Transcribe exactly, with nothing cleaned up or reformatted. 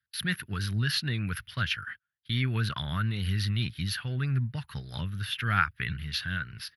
Smith was listening with pleasure. He was on his knees, holding the buckle of the strap in his hands.